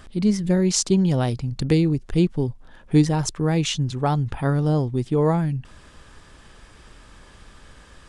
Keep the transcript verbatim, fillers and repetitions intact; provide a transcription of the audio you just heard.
It is very stimulating to be with people whose aspirations run parallel with your own.